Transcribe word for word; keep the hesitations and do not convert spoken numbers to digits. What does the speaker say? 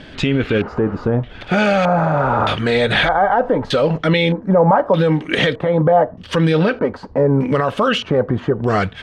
team if they had stayed the same? Ah, man, I, I think so. I mean, you know, Michael and them had came back from the Olympics and when our first championship run.